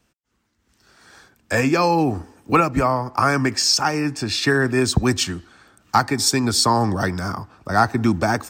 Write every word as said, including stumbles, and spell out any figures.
Hey, yo, what up, y'all? I am excited to share this with you. I could sing a song right now. Like I could do backflips